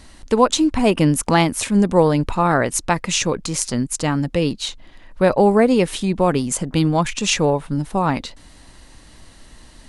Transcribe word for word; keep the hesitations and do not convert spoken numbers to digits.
The watching pagans glanced from the brawling pirates back a short distance down the beach, where already a few bodies had been washed ashore from the fight.